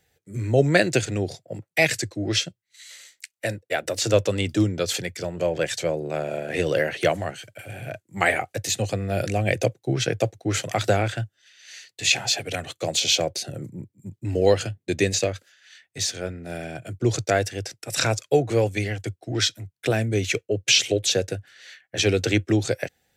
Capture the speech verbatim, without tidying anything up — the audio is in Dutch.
momenten genoeg om echt te koersen. En ja, dat ze dat dan niet doen, dat vind ik dan wel echt wel uh, heel erg jammer. Uh, maar ja, het is nog een uh, lange etappekoers. Een etappekoers van acht dagen. Dus ja, ze hebben daar nog kansen zat. Uh, morgen, de dinsdag, is er een, uh, een ploegentijdrit. Dat gaat ook wel weer de koers een klein beetje op slot zetten. Er zullen drie ploegen